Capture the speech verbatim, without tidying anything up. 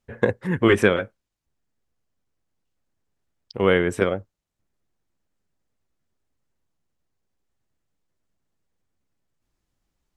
Oui, c'est vrai. Oui, oui, c'est vrai.